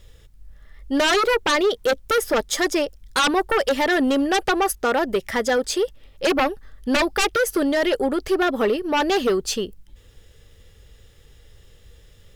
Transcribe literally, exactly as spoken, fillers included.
ନଈର ପାଣି ଏତେ ସ୍ୱଚ୍ଛ ଯେ ଆମକୁ ଏହାର ନିମ୍ନତମ ସ୍ତର ଦେଖାଯାଉଛି ଏବଂ ନୌକାଟି ଶୂନ୍ୟରେ ଉଡ଼ୁଥିବା ଭଳି ମନେହେଉଛି ।